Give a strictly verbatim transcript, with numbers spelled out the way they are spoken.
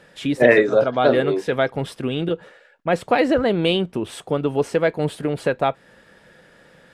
artista que é, você está trabalhando, que você vai construindo. Mas quais elementos, quando você vai construir um setup